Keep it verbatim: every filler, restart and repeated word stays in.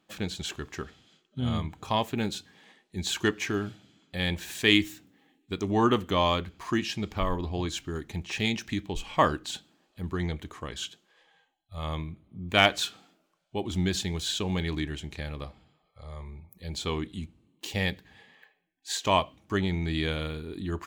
confidence in Scripture. Mm. Um, confidence in Scripture and faith that the Word of God, preached in the power of the Holy Spirit, can change people's hearts and bring them to Christ. Um, that's what was missing with so many leaders in Canada. Um, and so you can't stop bringing the uh, your